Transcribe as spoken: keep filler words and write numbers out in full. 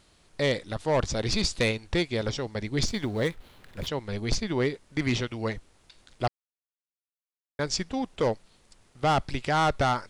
è la forza resistente, che è la somma di questi due, la somma di questi due diviso due. La innanzitutto va applicata